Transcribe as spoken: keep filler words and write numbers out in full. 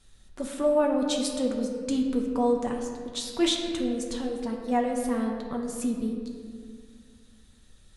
The floor on which he stood was deep with gold dust, which squished between his toes like yellow sand on a sea beach.